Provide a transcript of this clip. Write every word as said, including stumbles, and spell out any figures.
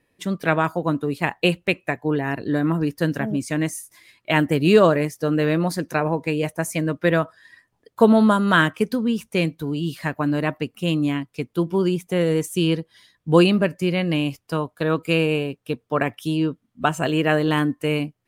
hecho un trabajo con tu hija espectacular. Lo hemos visto en transmisiones anteriores donde vemos el trabajo que ella está haciendo, pero como mamá, ¿qué tuviste en tu hija cuando era pequeña que tú pudiste decir, voy a invertir en esto, creo que, que por aquí va a salir adelante?